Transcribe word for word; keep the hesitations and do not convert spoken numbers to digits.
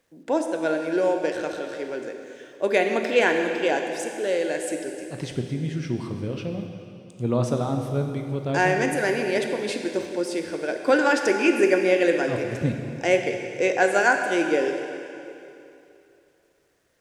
פוסט, אבל אני לא בהכרח ארחיב על זה. אוקיי, אני מקריאה, אני מקריאה, תפסיק להסיט אותי. את תשפטי מישהו שהוא חבר שלו? ולא עשה לה unfriend בעקבות האייטם? האמת זה מעניין, יש פה מישהו בתוך פוסט שהיא חברה. כל דבר שתגיד זה גם יהיה רלוונטי. אוקיי, אזהרת טריגר.